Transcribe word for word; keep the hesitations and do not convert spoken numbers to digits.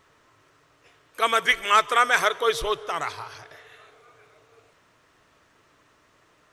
कम अधिक मात्रा में हर कोई सोचता रहा है।